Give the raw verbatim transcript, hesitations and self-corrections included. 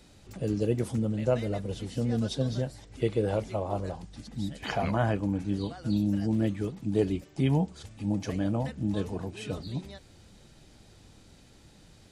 el derecho fundamental de la presunción de inocencia y hay que dejar trabajar a la justicia. Jamás he cometido ningún hecho delictivo y mucho menos de corrupción, ¿no?